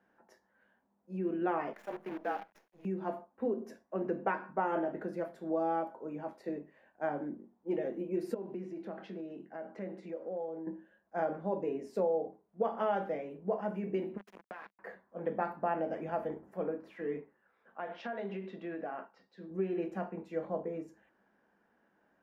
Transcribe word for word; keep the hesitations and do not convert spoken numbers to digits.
you like, something that you have put on the back burner because you have to work or you have to, um, you know, you're so busy to actually uh, tend to your own um, hobbies. So what are they? What have you been putting back on the back burner that you haven't followed through? I challenge you to do that, to really tap into your hobbies.